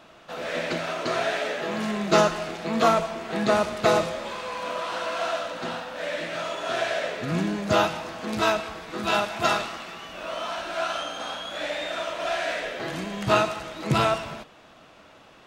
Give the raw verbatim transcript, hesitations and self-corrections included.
Bop, bop, bop, bop. Bop, bop, bop, bop. Bop, bop.